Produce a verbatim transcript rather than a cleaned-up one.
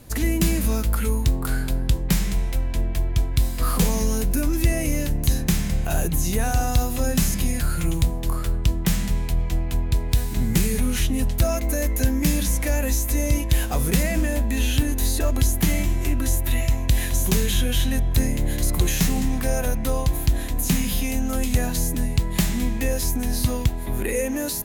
Взгляни вокруг, холодом веет от дьявольских рук. Мир уж не тот, это мир скоростей, а время бежит все быстрей и быстрей. Слышишь ли ты сквозь шум городов тихий, но ясный небесный зов? Время